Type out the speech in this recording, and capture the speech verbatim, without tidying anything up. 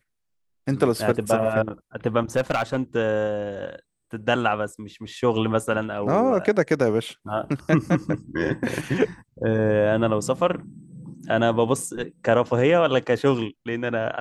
انت لو سافرت تسافر هتبقى فين؟ هتبقى مسافر عشان ت... تتدلع بس، مش مش شغل مثلا او. اه كده كده يا باشا. آه. آه، انا لو سفر، انا ببص كرفاهية ولا كشغل؟ لان انا